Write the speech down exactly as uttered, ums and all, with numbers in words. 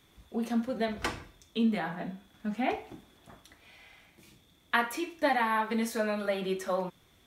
we can put them in the oven, okay? A tip that a Venezuelan lady told me,